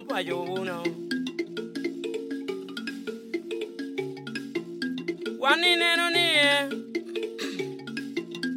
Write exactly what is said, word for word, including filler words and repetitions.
Wayuno Wani neno nie